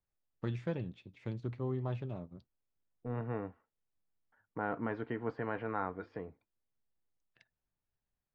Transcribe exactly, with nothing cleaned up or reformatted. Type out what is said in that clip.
Foi diferente, diferente do que eu imaginava. Uhum. Mas, mas o que que você imaginava, assim?